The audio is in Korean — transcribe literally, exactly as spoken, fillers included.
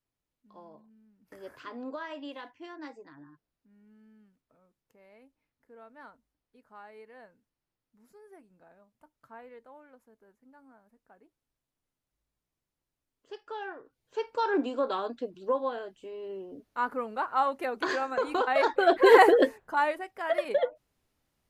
어, 음, 그 단과일이라 표현하진 않아. 음, 오케이. 그러면 이 과일은 무슨 색인가요? 딱 과일을 떠올렸을 때 생각나는 색깔이? 색깔, 색깔을 네가 나한테 물어봐야지. 아, 그런가? 아, 오케이, 오케이. 그러면 이 과일, 과일 색깔이